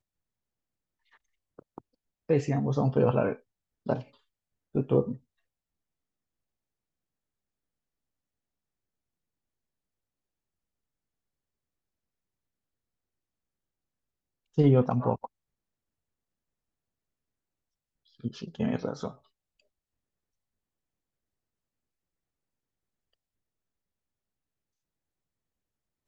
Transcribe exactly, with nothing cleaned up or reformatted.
Pues sí, ambos son feos, la verdad. Dale, tu turno. Sí, yo tampoco. Sí, sí, tienes razón.